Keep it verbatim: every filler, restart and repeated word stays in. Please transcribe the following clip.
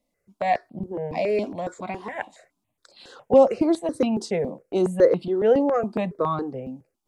but mm-hmm. I love what I have. Well, here's the thing too, is that if you really want good bonding,